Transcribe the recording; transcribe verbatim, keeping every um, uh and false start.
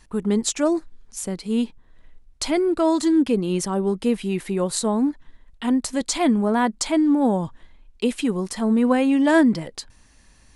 "Good minstrel," said he, "ten golden guineas I will give you for your song, and to the ten will add ten more, if you will tell me where you learned it."